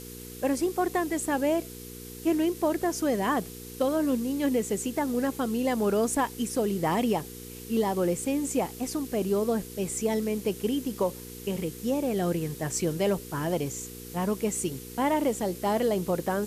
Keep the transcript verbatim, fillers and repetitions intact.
Pero es importante saber que no importa su edad, todos los niños necesitan una familia amorosa y solidaria. Y la adolescencia es un periodo especialmente crítico que requiere la orientación de los padres. Claro que sí. Para resaltar la importancia